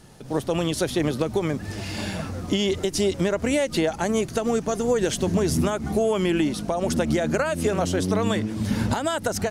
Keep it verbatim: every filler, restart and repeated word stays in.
Просто мы не со всеми знакомы. И эти мероприятия, они к тому и подводят, чтобы мы знакомились, потому что география нашей страны, она, так сказать,